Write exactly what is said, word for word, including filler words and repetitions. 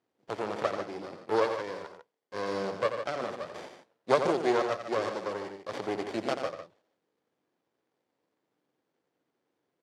alltså med Medina. Och jag säger, eh, but Arnafa. Jag trodde ju att jag hade varit, alltså blivit kidnappad.